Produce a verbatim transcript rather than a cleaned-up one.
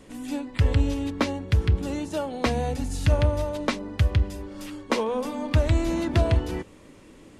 You're creeping, please don't let it show.